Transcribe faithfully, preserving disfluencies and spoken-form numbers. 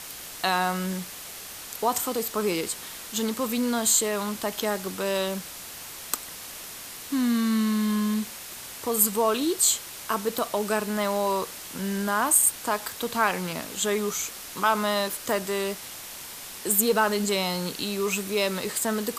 Um, łatwo to jest powiedzieć, że nie powinno się tak jakby hmm, pozwolić, aby to ogarnęło nas tak totalnie, że już mamy wtedy zjebany dzień i już wiemy, chcemy